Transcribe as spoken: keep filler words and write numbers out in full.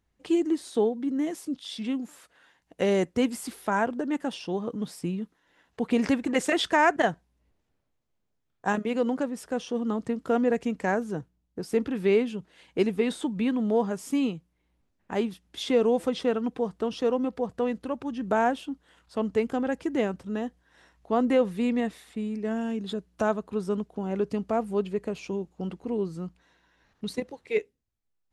que ele soube, né, sentir, o f- é, teve esse faro da minha cachorra no cio, porque ele teve que descer a escada. Amiga, eu nunca vi esse cachorro, não. Tenho câmera aqui em casa. Eu sempre vejo. Ele veio subir no morro assim, aí cheirou, foi cheirando o portão, cheirou meu portão, entrou por debaixo, só não tem câmera aqui dentro, né? Quando eu vi minha filha, ah, ele já estava cruzando com ela. Eu tenho pavor de ver cachorro quando cruza. Não sei por quê.